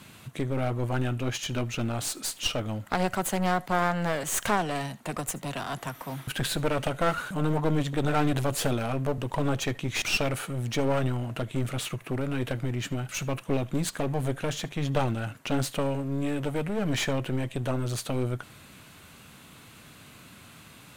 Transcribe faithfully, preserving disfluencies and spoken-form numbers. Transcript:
takiego reagowania dość dobrze nas strzegą. A jak ocenia Pan skalę tego cyberataku? W tych cyberatakach one mogą mieć generalnie dwa cele. Albo dokonać jakichś przerw w działaniu takiej infrastruktury, no i tak mieliśmy w przypadku lotnisk, albo wykraść jakieś dane. Często nie dowiadujemy się o tym, jakie dane zostały wykrane.